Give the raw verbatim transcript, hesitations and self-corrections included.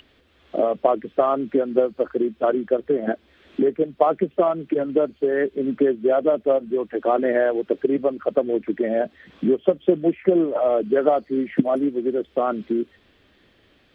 पाकिस्तान के अंदर खरीदारी करते हैं, लेकिन पाकिस्तान के अंदर से इनके ज़्यादातर जो ठिकाने हैं वो तकरीबन ख़त्म हो चुके हैं। जो सबसे मुश्किल जगह थी शुमाली वज़ीरिस्तान की,